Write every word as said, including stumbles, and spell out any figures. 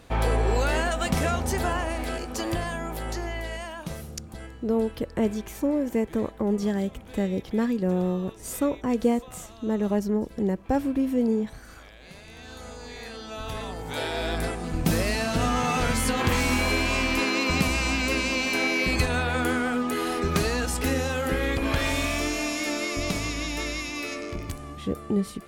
Donc, Addiction, vous êtes en, en direct avec Marie-Laure, sans Agathe. Malheureusement, elle n'a pas voulu venir. Je ne suis